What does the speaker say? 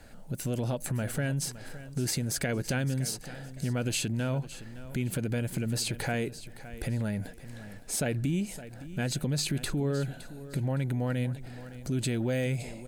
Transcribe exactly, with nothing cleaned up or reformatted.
With a little help from my friends, Lucy in the Sky with Diamonds, Your Mother Should Know, Being for the Benefit of Mister Kite, Penny Lane. Side B, Magical Mystery Tour, Good Morning, Good Morning, Blue Jay Way,